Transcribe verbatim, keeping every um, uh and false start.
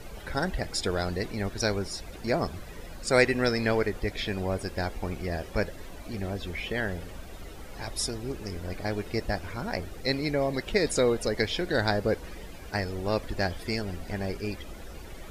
context around it, you know, because I was young. So I didn't really know what addiction was at that point yet. But, you know, as you're sharing, absolutely, like I would get that high. And, you know, I'm a kid, so it's like a sugar high, but I loved that feeling. And I ate